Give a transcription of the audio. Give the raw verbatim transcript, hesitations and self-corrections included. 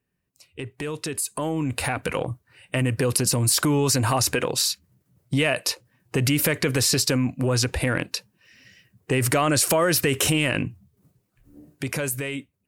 It built its own capital, and it built its own schools and hospitals. Yet, the defect of the system was apparent. They've gone as far as they can because they